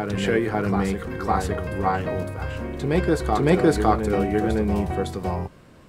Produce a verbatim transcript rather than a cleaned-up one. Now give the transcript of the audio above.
to show you how to make classic rye old fashioned. To make this cocktail, to make this cocktail, you're going to need, first of all,